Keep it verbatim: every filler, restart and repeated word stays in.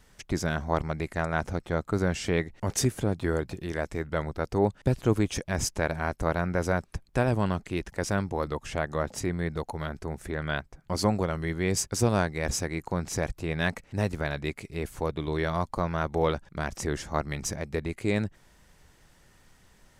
tizenharmadikán láthatja a közönség a Cifra György életét bemutató, Petrovics Eszter által rendezett Tele van a két kezem boldogsággal című dokumentumfilmet. A zongoraművész zalaegerszegi koncertjének negyvenedik évfordulója alkalmából március harmincegyedikén